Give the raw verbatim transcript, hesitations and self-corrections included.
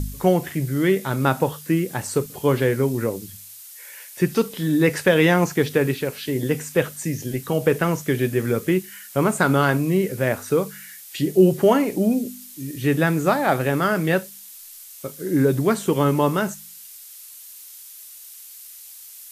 contribué à m'apporter à ce projet-là aujourd'hui. C'est toute l'expérience que j'étais allé chercher, l'expertise, les compétences que j'ai développées. Vraiment, ça m'a amené vers ça. Puis au point où j'ai de la misère à vraiment mettre le doigt sur un moment